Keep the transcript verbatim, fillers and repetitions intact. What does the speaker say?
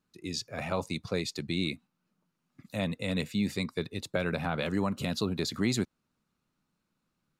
is a healthy place to be. And and if you think that it's better to have everyone canceled who disagrees with